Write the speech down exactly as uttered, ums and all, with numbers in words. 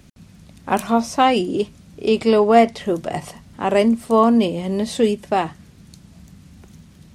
Arhosa i i glywed rhywbeth ar ein ffôn ni yn y swyddfa.